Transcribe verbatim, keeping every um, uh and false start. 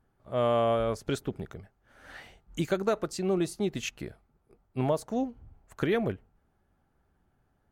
э, с преступниками. И когда подтянулись ниточки на Москву, в Кремль,